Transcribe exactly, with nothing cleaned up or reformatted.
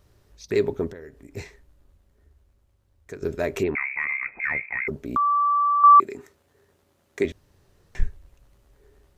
Stable compared, because if that came, it would be. Because